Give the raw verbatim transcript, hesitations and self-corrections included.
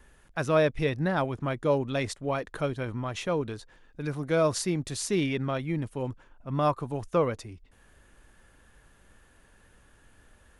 As I appeared now with my gold-laced white coat over my shoulders, the little girl seemed to see in my uniform a mark of authority.